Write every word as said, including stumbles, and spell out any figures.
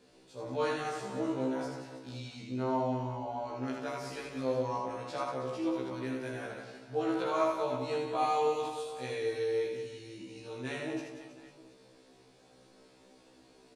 son buenas, son muy buenas y no, no están siendo aprovechadas por los chicos que podrían tener buenos trabajos, bien pagos eh, y, y donde hay mucho